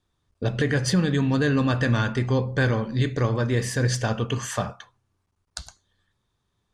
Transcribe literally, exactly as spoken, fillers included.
L'applicazione di un modello matematico però gli prova di essere stato truffato.